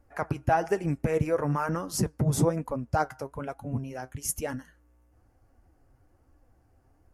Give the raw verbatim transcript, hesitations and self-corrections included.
La capital del Imperio Romano se puso en contacto con la comunidad cristiana.